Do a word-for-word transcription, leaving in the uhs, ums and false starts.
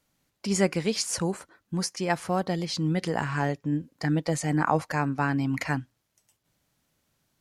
Dieser Gerichtshof muss die erforderlichen Mittel erhalten, damit er seine Aufgaben wahrnehmen kann.